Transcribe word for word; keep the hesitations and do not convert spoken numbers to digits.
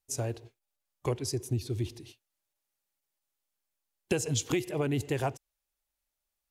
Zeit, Gott ist jetzt nicht so wichtig. Das entspricht aber nicht der Rat